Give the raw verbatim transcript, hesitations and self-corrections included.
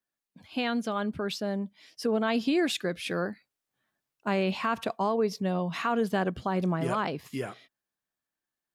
hands-on person. So when I hear scripture, I have to always know, how does that apply to my yep. life? Yeah.